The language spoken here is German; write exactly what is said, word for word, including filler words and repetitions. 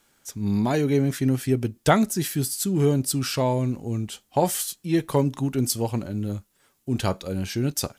Mayo Gaming vier null vier bedankt sich fürs Zuhören, Zuschauen und hofft, ihr kommt gut ins Wochenende und habt eine schöne Zeit.